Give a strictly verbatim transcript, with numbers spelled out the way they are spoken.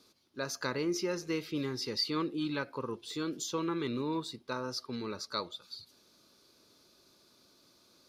Las carencias de financiación y la corrupción son a menudo citadas como las causas.